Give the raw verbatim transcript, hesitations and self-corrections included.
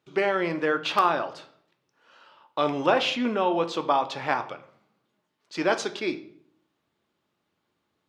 burying their child unless you know what's about to happen. See, that's the key.